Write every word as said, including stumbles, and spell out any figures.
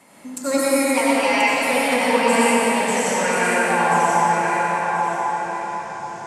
So this is exactly it. Like the voice